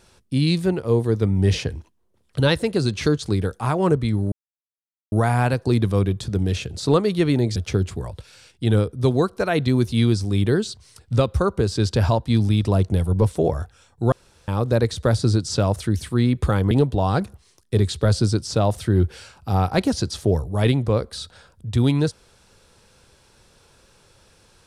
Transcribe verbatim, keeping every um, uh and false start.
even over the mission. And I think as a church leader, I want to be radically devoted to the mission. So let me give you an example. Church world. You know, the work that I do with you as leaders, the purpose is to help you lead like never before. Right now, that expresses itself through three primary: a blog. It expresses itself through, uh, I guess it's four: writing books, doing this